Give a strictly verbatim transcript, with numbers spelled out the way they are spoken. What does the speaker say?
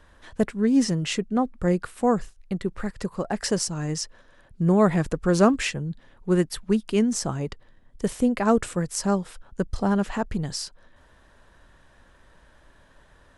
that reason should not break forth into practical exercise, nor have the presumption, with its weak insight, to think out for itself the plan of happiness.